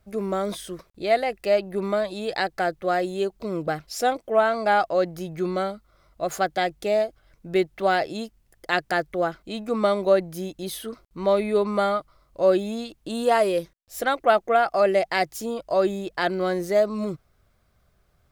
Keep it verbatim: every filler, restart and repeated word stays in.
Jumansu yeleke juma yi akatwa yi kungba sankura nga odi juma ofatake betwa yi akatwa ijuma ngo di isu moyoma oyi iyaye srankura kura ole ati oyi anuanze mu.